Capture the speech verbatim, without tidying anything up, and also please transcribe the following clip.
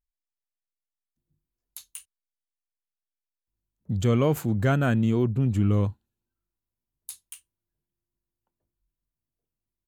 Jọ̀lọ́ọ̀fù Ghana ni ó dùn jùlọ.